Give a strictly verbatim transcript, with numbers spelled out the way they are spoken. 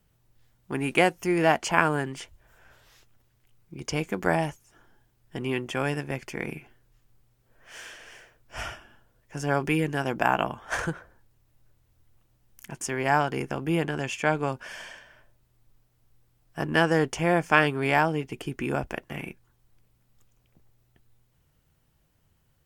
when you get through that challenge, you take a breath and you enjoy the victory. Because there will be another battle. That's the reality. There'll be another struggle. Another terrifying reality to keep you up at night.